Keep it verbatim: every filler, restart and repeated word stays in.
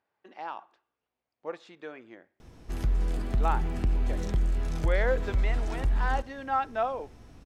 out. What is she doing here? Lying. Okay. Where the men went, I do not know.